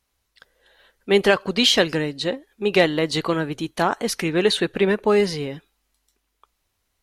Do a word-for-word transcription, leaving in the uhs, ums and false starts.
Mentre accudisce al gregge, Miguel legge con avidità e scrive le sue prime poesie.